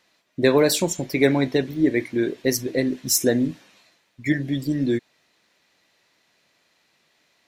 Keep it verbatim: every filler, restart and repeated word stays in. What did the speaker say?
Des relations sont également établies avec le Hezb el-Islami, Gulbuddin de